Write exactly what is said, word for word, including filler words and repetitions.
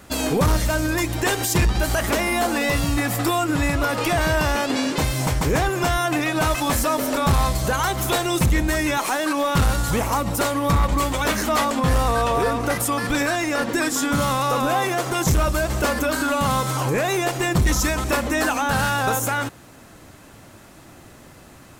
وهخليك تمشي بتتخيل ان في كل مكان المالي لابو صفقة دعك فانوس جنية حلوة بيحضروا بربع خمرة انت تصب هي تشرب طب هي تشرب انت تضرب هي تنتش انت تلعب بس